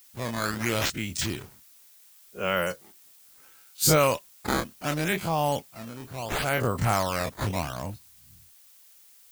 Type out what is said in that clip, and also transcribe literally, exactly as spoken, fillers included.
from our U S B two. All right. So um, I'm gonna call I'm gonna call Cyber Power up tomorrow.